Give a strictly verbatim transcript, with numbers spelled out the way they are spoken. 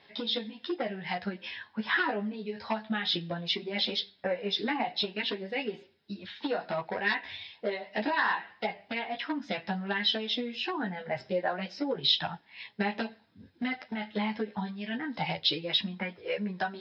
Később még kiderülhet, hogy, hogy három, négy, öt, hat másikban is ügyes, és, és lehetséges, hogy az egész fiatal korát rátette egy hangszertanulásra, és ő soha nem lesz például egy szólista, mert, a, mert, mert lehet, hogy annyira nem tehetséges, mint, egy, mint ami